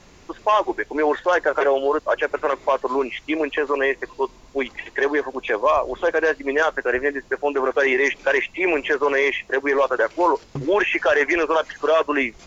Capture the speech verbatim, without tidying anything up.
să spagube. Cum e ursoaica care a omorât acea persoană cu patru luni, știm în ce zonă este, tot spui, trebuie făcut ceva. Ursoaica de azi dimineață care vine despre fond de Vălătoare Irești, care știm în ce zonă e și trebuie luată de acolo. Urșii care vin în zona Piscuradului,